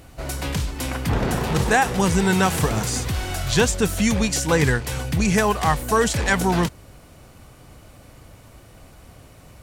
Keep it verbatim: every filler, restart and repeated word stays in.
But that wasn't enough for us. Just a few weeks later, we held our first ever